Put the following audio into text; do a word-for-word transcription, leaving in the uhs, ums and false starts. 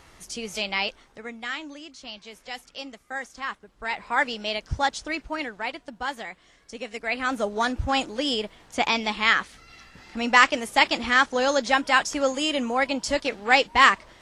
Tuesday night, there were nine lead changes just in the first half, but Brett Harvey made a clutch three-pointer right at the buzzer to give the Greyhounds a one-point lead to end the half. Coming back in the second half, Loyola jumped out to a lead, and Morgan took it right back